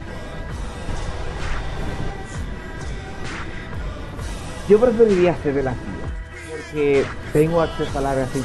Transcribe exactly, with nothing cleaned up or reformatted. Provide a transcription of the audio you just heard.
Yo preferiría hacer el asilo, porque tengo acceso a la